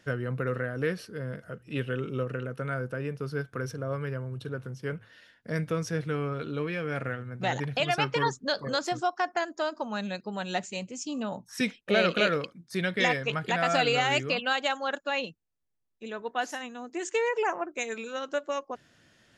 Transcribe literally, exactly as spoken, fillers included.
de avión, pero reales, eh, a- y re- lo relatan a detalle, entonces por ese lado me llamó mucho la atención. Entonces lo, lo voy a ver realmente, me Véala. tienes que Eh, pasar Realmente por, no, no, por no se eso. enfoca tanto en como en, como en el accidente, sino Sí, claro, eh, claro, eh, sino la, que que- más que la nada lo casualidad de que él digo. no haya muerto ahí. Y luego pasan y no, tienes que verla porque no te puedo contar.